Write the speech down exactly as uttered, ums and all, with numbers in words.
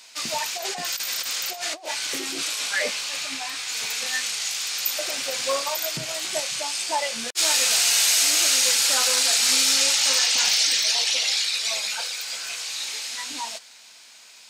We're only the ones that don't cut it. Using the shovel that we use for like our people. Okay, roll them up. And then have it.